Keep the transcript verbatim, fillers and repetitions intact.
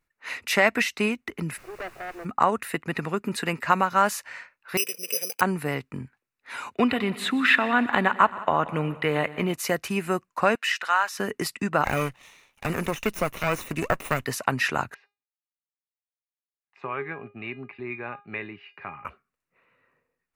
Zschäpe steht in im Outfit mit dem Rücken zu den Kameras, redet mit ihren Anwälten. Unter den Zuschauern eine Abordnung der Initiative Kolbstraße ist überall, ein Unterstützerkreis für die Opfer des Anschlags. Zeuge und Nebenkläger Mellich K.